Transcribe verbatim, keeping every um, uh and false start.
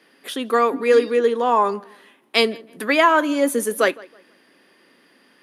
actually grow really, really long. And the reality is, is it's like,